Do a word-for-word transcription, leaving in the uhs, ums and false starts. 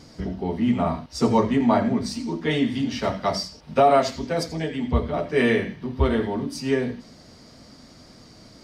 Bucovina, să vorbim mai mult. Sigur că ei vin și acasă. Dar aș putea spune, din păcate, după Revoluție,